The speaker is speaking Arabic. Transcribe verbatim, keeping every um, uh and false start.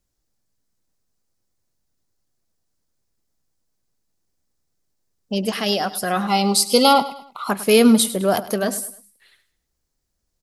هي دي حقيقة بصراحة، هي مشكلة حرفيا مش في الوقت بس.